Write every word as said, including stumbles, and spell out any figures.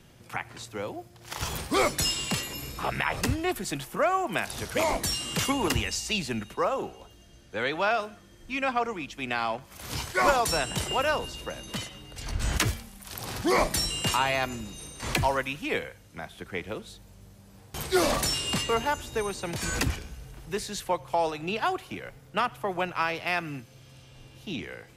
Practice throw. A magnificent throw, Master Cricket. Truly a seasoned pro. Very well. You know how to reach me now. Well then, what else, friend? I am already here, Master Kratos. Perhaps there was some confusion. This is for calling me out here, not for when I am here.